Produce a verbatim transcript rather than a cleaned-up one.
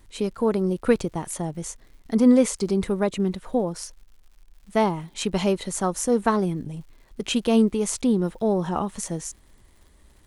She accordingly quitted that service, and enlisted into a regiment of horse. There she behaved herself so valiantly that she gained the esteem of all her officers.